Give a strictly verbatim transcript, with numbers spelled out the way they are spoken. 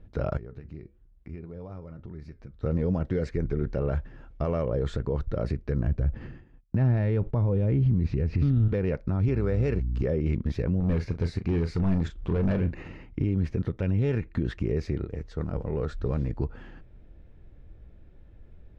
Tämä jotenkin hirveän vahvana tuli sitten tuota, niin oma työskentely tällä alalla, jossa kohtaa sitten näitä, nämä ei ole pahoja ihmisiä, siis mm. periaatteessa nämä on hirveän herkkiä ihmisiä. Mun mielestä tässä kirjassa mainittu tulee näiden ihmisten tota, niin herkkyyskin esille, että se on aivan loistava niin kuin